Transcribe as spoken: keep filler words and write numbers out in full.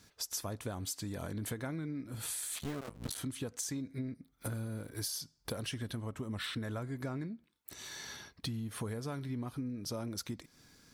das zweitwärmste Jahr. In den vergangenen vier bis fünf Jahrzehnten äh, ist der Anstieg der Temperatur immer schneller gegangen. Die Vorhersagen, die die machen, sagen, es geht